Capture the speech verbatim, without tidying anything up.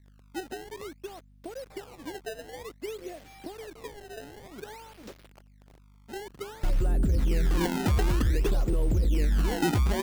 Put it down! Put it down! Put it down! Black Christmas, the club no witness.